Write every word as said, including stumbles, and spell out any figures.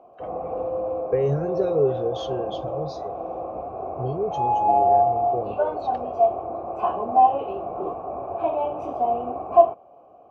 北韩教育者是朝鲜民主主义人民共和国。